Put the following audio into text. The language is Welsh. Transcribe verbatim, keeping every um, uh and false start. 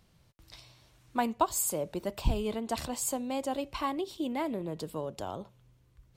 Mae'n bosib bydd y ceir yn dechrau symud ar ei pen ei hunain yn y dyfodol.